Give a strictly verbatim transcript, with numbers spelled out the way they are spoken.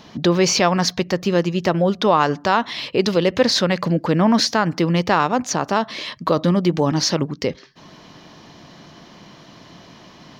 dove si ha un'aspettativa di vita molto alta e dove le persone comunque, nonostante un'età avanzata, godono di buona salute.